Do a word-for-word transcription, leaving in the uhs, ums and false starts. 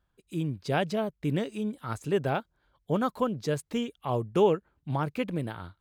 ᱤᱧ ᱡᱟ ᱡᱟ ᱛᱤᱱᱟᱹᱜ ᱤᱧ ᱟᱸᱥ ᱞᱮᱫᱟ ᱚᱱᱟ ᱠᱷᱚᱱ ᱡᱟᱹᱥᱛᱤ ᱟᱣᱩᱴᱰᱳᱨ ᱢᱟᱨᱠᱮᱴ ᱢᱮᱱᱟᱜᱼᱟ ᱾